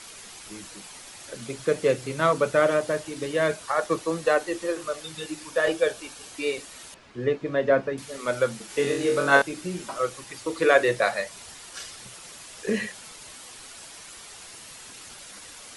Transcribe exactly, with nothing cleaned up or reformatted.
जी, जी। दिक्कत क्या थी ना, वो बता रहा था कि भैया खा तो तुम जाते थे, मम्मी मेरी कुटाई करती थी कि लेके मैं जाता ही, मतलब तेरे लिए बनाती थी और तू किसको खिला देता है।